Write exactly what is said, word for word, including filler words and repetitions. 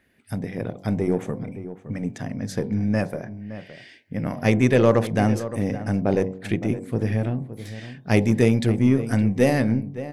And they had, and they offered me many times. I said, never. never. You know, I did a lot of dance uh, and ballet critique for the Herald. I did the interview, and then